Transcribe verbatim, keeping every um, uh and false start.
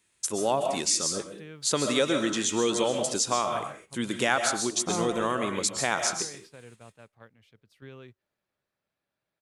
the loftiest summit, some of the other ridges rose almost as high, through the gaps of which the Northern Army must pass. I'm very excited about that partnership. It's really